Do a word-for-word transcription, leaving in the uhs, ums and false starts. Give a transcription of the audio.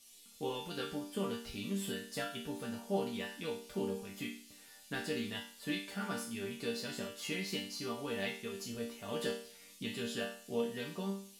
我不得不做了停损，将一部分的获利啊又吐了回去。那这里呢 ，Three Commas 有一个小小缺陷，希望未来有机会调整，也就是、啊、我人工